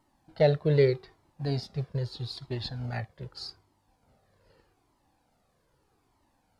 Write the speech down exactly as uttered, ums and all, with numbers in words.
calculate the stiffness distribution matrix.